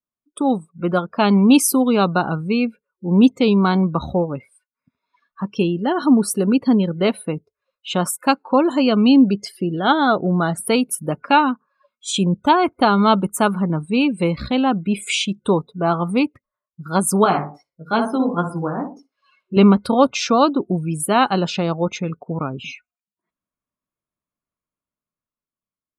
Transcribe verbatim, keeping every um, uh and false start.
טוב בדרכן מסוריה באביב ומתימן בחורף. הקהילה המוסלמית הנרדפת, שעסקה כל הימים בתפילה ומעשי צדקה, שינתה את טעמה בצו הנביא והחלה בפשיטות, בערבית רזואת, רזו רזואת, למטרות שוד וביזה על השיירות של קורייש.